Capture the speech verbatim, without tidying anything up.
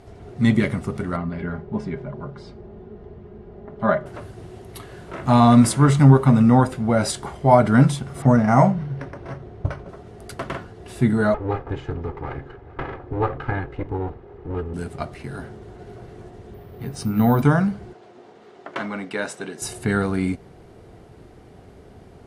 Maybe I can flip it around later. We'll see if that works. All right. Um, so we're just going to work on the northwest quadrant for now. Figure out what this should look like. What kind of people would live up here. It's northern. I'm going to guess that it's fairly